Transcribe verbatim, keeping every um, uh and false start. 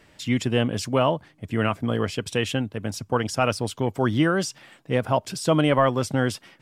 you to them as well. If you're not familiar with ShipStation, they've been supporting Side Hustle School for years. They have helped so many of our listeners